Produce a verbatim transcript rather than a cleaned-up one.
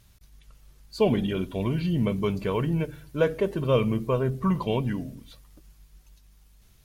Sans médire de ton logis, ma bonne Caroline, la cathédrale me paraît plus grandiose.